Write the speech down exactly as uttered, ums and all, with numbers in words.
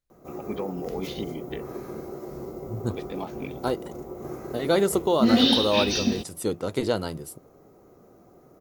うどんも美味しい言うて食べてますね。はい。意外とそこはなんかこだわりがめっちゃ強いだけじゃないんです。